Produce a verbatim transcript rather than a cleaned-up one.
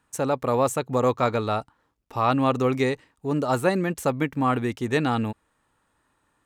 ಸಲ ಪ್ರವಾಸಕ್ ಬರೋಕಾಗಲ್ಲ. ಭಾನ್ವಾರದೊಳ್ಗೆ ಒಂದ್ assignment submit ಮಾಡ್ಬೇಕಿದೆ ನಾನು.